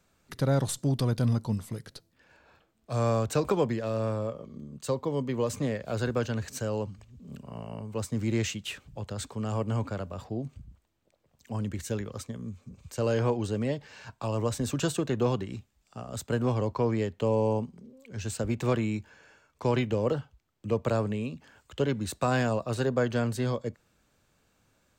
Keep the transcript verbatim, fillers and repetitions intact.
které rozpoutaly tenhle konflikt? Uh, celkovo, by, uh, celkovo by vlastne Azerbajdžan chcel uh, vlastne vyriešiť otázku Náhorného Karabachu. Oni by chceli vlastne celé jeho územie, ale vlastne súčasťou tej dohody uh, spred dvoch rokov je to, že sa vytvorí koridor dopravný, ktorý by spájal Azerbajdžan s jeho